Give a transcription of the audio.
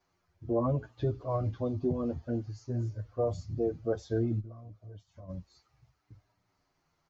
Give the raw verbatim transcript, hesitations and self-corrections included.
Blanc took on twenty-one apprentices across their Brasserie Blanc restaurants.